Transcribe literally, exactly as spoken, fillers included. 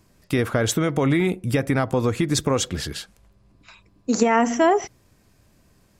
Και ευχαριστούμε πολύ για την αποδοχή της πρόσκλησης. Γεια σας.